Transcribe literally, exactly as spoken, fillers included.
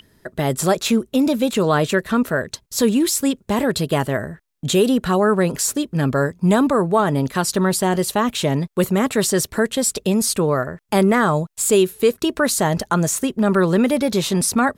Beds let you individualize your comfort, so you sleep better together. J D Power ranks Sleep Number number one in customer satisfaction with mattresses purchased in-store. And now, save fifty percent on the Sleep Number Limited Edition Smart